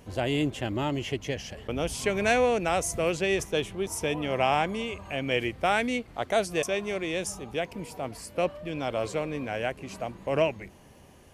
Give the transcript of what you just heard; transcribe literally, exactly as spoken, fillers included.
zajęcia mam i się cieszę. No, ściągnęło nas to, że jesteśmy seniorami, emerytami, a każdy senior jest w jakimś tam stopniu narażony na jakieś tam choroby.